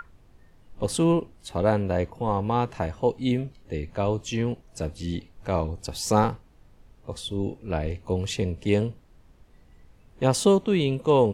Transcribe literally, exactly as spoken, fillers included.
牧师带咱来看马太福音第九章十二到十三。牧师来讲圣经。耶稣对因讲：